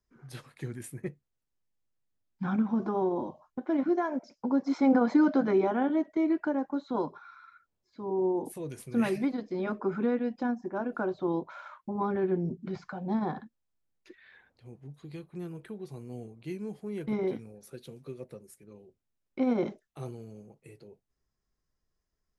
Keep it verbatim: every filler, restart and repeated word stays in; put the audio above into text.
状況ですね。なるほど。やっぱり普段ご自身がお仕事でやられているからこそ、そう、つまそうですね。り美術によく触れるチャンスがあるからそう思われるんですかね。でも僕逆にあの、京子さんのゲーム翻訳っていうええ、のを最初に伺ったんですけど、ええ、あの、えっと、